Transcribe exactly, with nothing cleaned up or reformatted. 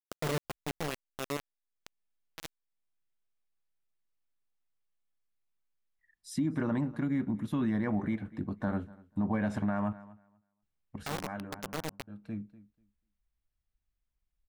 Sí, pero también creo que incluso llegaría a aburrir, tipo estar, no poder hacer nada más por ser malo. Yo estoy